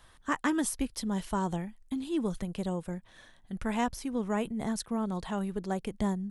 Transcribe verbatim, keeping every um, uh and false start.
I, I must speak to my father, and he will think it over, and perhaps he will write and ask Ronald how he would like it done.